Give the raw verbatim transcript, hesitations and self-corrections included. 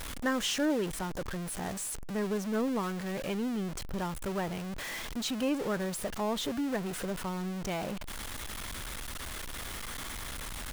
Now surely, thought the princess, there was no longer any need to put off the wedding, and she gave orders that all should be ready for the following day.